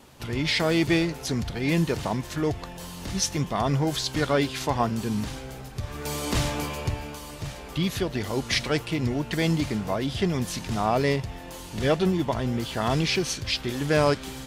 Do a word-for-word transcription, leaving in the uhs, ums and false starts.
Drehscheibe zum Drehen der Dampflok ist im Bahnhofsbereich vorhanden. Die für die Hauptstrecke notwendigen Weichen und Signale werden über ein mechanisches Stellwerk